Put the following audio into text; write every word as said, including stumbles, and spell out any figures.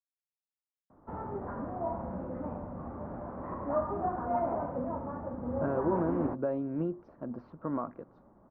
A woman is buying meat at the supermarket.